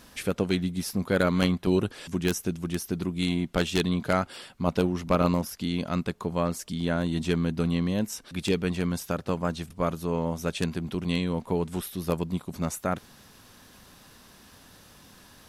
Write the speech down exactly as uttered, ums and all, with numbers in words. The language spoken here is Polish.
Światowej Ligi Snookera Main Tour, dwudziestego do dwudziestego drugiego października. Mateusz Baranowski, Antek Kowalski i ja jedziemy do Niemiec, gdzie będziemy startować w bardzo zaciętym turnieju, około dwustu zawodników na start.